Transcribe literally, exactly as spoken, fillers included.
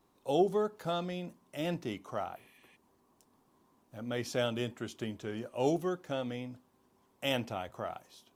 Overcoming Antichrist. That may sound interesting to you. Overcoming Antichrist.